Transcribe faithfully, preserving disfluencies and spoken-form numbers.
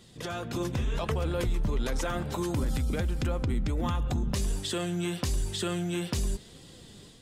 Jago, ọpọlọ yibo like Zanku. When the gbedu drop, baby, one cool. Shonye, shonye.